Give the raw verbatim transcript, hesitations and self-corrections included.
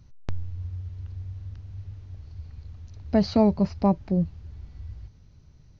поселка в попу